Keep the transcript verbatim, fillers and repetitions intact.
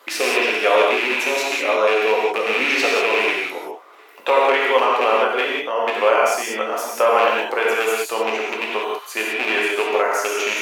Som môže ďalej tých budúcnosti, ale je to vidí sa to veľmi rýchlo. To ako rýchlo na to nabehli, a obidva asi, asi dáva nejakú predzvesť tomu, že budú to chcieť uviesť do praxe,